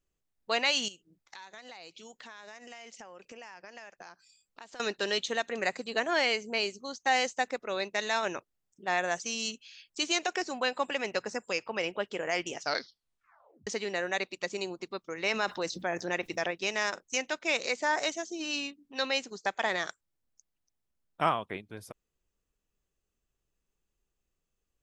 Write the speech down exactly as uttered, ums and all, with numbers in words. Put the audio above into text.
Bueno, y hagan la de yuca, hagan la del sabor que la hagan, la verdad. Hasta el momento no he dicho la primera que yo diga, no, es, me disgusta esta que probé en tal lado, no. La verdad, sí, sí siento que es un buen complemento que se puede comer en cualquier hora del día, ¿sabes? Desayunar una arepita sin ningún tipo de problema, puedes prepararte una arepita rellena. Siento que esa, esa sí no me disgusta para nada. Ah, ok, entonces